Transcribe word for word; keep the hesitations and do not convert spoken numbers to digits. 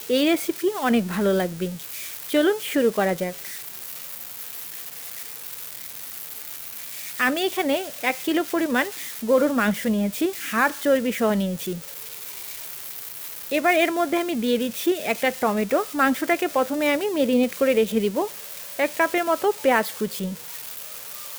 এই রেসিপি অনেক ভালো লাগবে। চলুন শুরু করা যাক। আমি এখানে এক কিলো পরিমাণ গরুর মাংস নিয়েছি, হাড় চর্বি সহ নিয়েছি। এবার এর মধ্যে আমি দিয়ে দিচ্ছি একটা টমেটো। মাংসটাকে প্রথমে আমি মেরিনেট করে রেখে দিব। এক কাপের মতো পেঁয়াজ কুচি,